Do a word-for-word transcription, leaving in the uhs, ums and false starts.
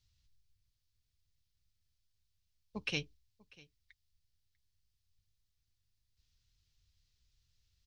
오케이. 오케이.